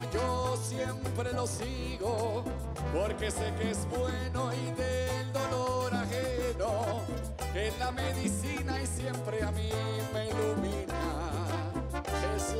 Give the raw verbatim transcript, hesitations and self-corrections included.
Yo siempre lo sigo porque sé que es bueno y del dolor ajeno que la medicina y siempre a mí me ilumina. Es